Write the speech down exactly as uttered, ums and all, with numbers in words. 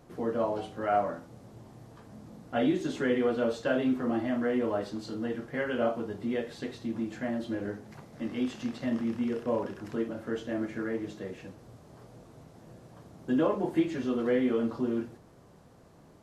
four dollars per hour. I used this radio as I was studying for my ham radio license and later paired it up with a D X sixty B transmitter and H G ten B V F O to complete my first amateur radio station. The notable features of the radio include